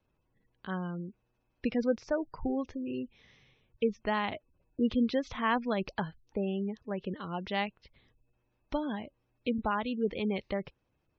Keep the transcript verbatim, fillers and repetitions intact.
Um, because what's so cool to me is that we can just have like a thing, like an object, but embodied within it, there